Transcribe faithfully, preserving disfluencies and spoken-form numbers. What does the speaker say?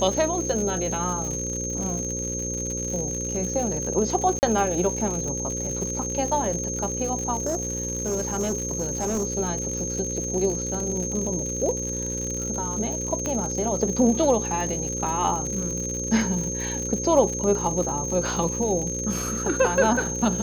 어, 세 번째 날이랑 응. 어, 계획 세우면 되겠다. 우리 첫 번째 날 이렇게 하면 좋을 것 같아. 도착해서 렌트카 픽업하고 그리고 자매, 그 자매국수나 하여튼 국수집 고기국수 한, 한 번 먹고 그 다음에 커피 마시러 어차피 동쪽으로 가야 되니까 음. 그쪽으로 거기 가보자. 거기 가고 갔다가